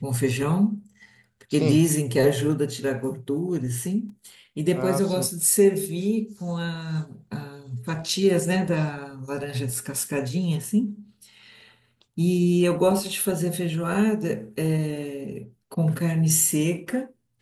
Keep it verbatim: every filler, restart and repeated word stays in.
com feijão, porque Sim. dizem que ajuda a tirar gordura, assim. E depois Ah, eu sim. gosto de servir com a, a fatias, né, da laranja descascadinha, assim. E eu gosto de fazer feijoada, eh, com carne seca.